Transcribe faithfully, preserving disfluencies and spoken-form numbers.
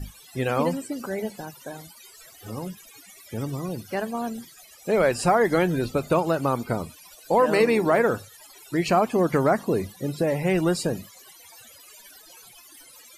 You know? He doesn't seem great at that, though. Well, get him on. Get him on. Anyway, sorry you're going through this, but don't let Mom come. Or no. maybe write her. Reach out to her directly and say, hey, listen.